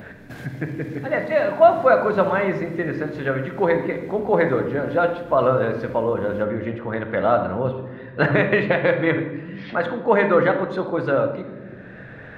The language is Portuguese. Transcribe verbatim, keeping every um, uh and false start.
Aliás, qual foi a coisa mais interessante que você já viu de correr? Com corredor, já, já te falando, você falou, já, já viu gente correndo pelada no hospital? Mas com corredor, já aconteceu coisa... Que,